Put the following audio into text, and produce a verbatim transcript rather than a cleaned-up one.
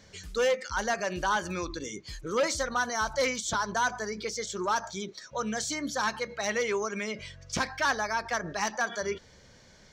तो एक अलग अंदाज में उतरे। रोहित शर्मा ने आते ही शानदार तरीके से शुरुआत की और नसीम शाह के पहले ओवर में छक्का लगाकर बेहतर तरीके